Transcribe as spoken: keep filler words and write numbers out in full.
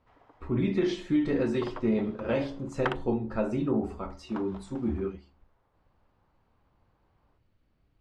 Politisch fühlte er sich dem rechten Zentrum-Casino-Fraktion zugehörig.